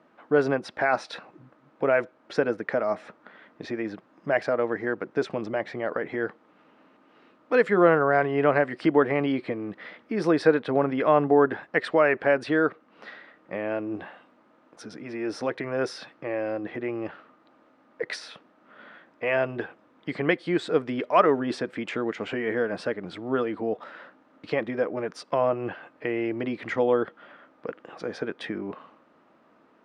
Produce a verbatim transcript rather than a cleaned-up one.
resonance past what I've set as the cutoff. You see these max out over here, but this one's maxing out right here. But if you're running around and you don't have your keyboard handy, you can easily set it to one of the onboard X Y pads here. And it's as easy as selecting this and hitting X. And you can make use of the auto reset feature, which I'll show you here in a second. It's really cool. You can't do that when it's on a MIDI controller, but as I set it to